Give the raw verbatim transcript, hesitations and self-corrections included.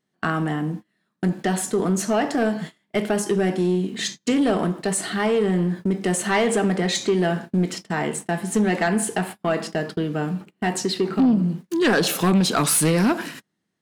Amen. Und dass du uns heute etwas über die Stille und das Heilen, mit das Heilsame der Stille mitteilst. Dafür sind wir ganz erfreut darüber. Herzlich willkommen. Ja, ich freue mich auch sehr.